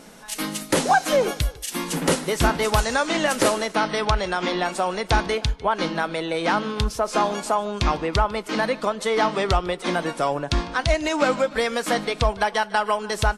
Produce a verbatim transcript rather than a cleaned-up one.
What's it? This are the one in a million sound, it are the one in a million sound, it are the one in a million so sound sound. And we ram it in the country and we ram it in the town. And anywhere we play, me said the crowd that gather round this and